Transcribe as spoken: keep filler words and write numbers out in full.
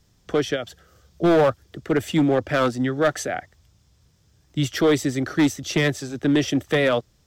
push-ups, or to put a few more pounds in your rucksack. These choices increase the chances that the mission fails